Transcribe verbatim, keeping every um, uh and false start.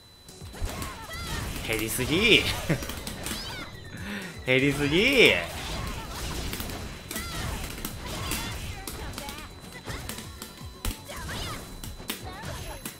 減りすぎ減りすぎ。